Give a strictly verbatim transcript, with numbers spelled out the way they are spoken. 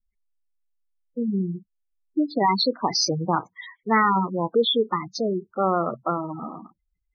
嗯，听起来是可行的。那我必须把这一个呃